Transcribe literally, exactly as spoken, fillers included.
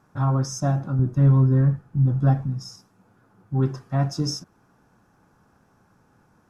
how I sat on the table there in the blackness, with patches